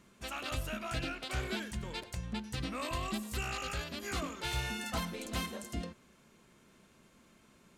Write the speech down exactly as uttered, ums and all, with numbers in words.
¡Esa no se baila el perrito! ¡No, señor! Papi, no sea así.